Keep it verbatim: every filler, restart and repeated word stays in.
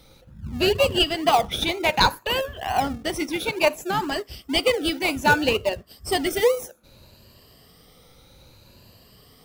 will be given the option that after uh, the situation gets normal, they can give the exam later. So this is